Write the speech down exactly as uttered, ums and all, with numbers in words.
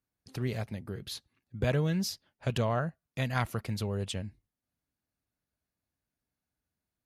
three ethnic groups: Bedouins, Hadar, and Africans origin.